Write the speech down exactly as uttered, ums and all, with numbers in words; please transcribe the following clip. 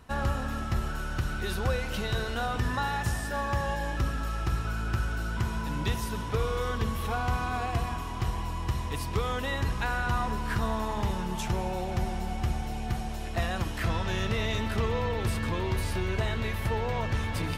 Is waking up my soul, and it's a burning fire, it's burning out of control, and I'm coming in close, closer than before to